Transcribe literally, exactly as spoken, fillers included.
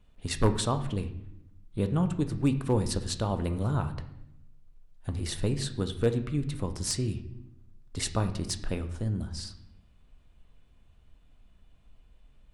He spoke softly, yet not with the weak voice of a starveling lad, and his face was very beautiful to see, despite its pale thinness.